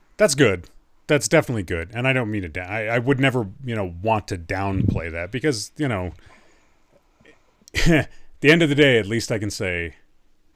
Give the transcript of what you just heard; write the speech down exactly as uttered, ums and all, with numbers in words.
That's good. That's definitely good. And I don't mean to, I, I would never, you know, want to downplay that because, you know, at the end of the day, at least I can say